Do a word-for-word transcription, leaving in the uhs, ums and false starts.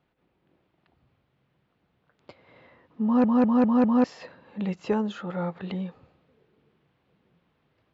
Марс, летят журавли.